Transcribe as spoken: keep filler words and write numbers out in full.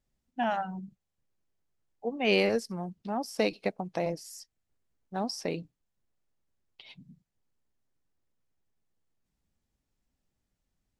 Não, o mesmo. Não sei o que que acontece. Não sei.